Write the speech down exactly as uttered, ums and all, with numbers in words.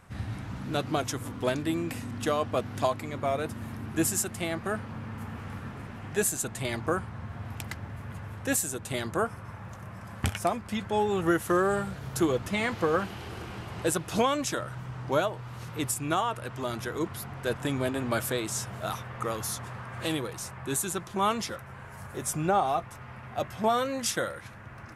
Not much of a blending job, but talking about it. This is a tamper. This is a tamper. This is a tamper. Some people refer to a tamper as a plunger. Well, it's not a plunger. Oops, that thing went in my face. Ah, gross. Anyways, this is a plunger. It's not a plunger.